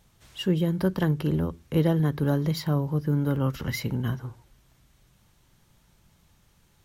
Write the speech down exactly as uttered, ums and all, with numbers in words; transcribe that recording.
Su llanto tranquilo era el natural desahogo de un dolor resignado.